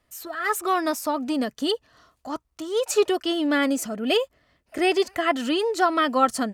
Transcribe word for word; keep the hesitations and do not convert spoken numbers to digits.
विश्वास गर्न सक्दिनँ कि कति छिटो केही मानिसहरूले क्रेडिट कार्ड ऋण जम्मा गर्छन्।